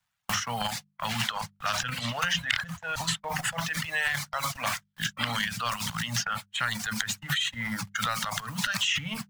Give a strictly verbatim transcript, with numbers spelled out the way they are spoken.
show auto la Târgu Mureș decât cu scopul foarte bine calculat. Deci nu e doar o dorință cea intempestiv și ciudat apărută, ci